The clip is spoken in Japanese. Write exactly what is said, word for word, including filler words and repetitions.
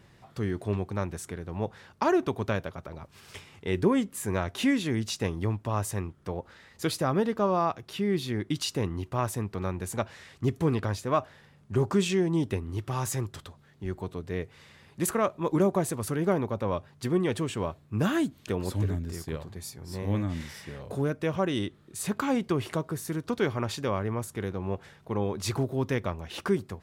という項目なんですけれども、あると答えた方が、えー、ドイツが きゅうじゅういちてんよんパーセント、そしてアメリカは きゅうじゅういちてんにパーセント なんですが、日本に関しては ろくじゅうにてんにパーセント ということで、ですから、まあ、裏を返せばそれ以外の方は自分には長所はないって思ってるっていうことですよね。そうなんですよ。こうやってやはり世界と比較するとという話ではありますけれども、この自己肯定感が低いと